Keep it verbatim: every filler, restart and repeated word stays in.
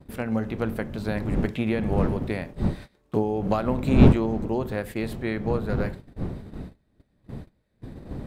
different multiple factors हैं, कुछ bacteria involve होते हैं, तो बालों की जो ग्रोथ है फेस पे बहुत ज़्यादा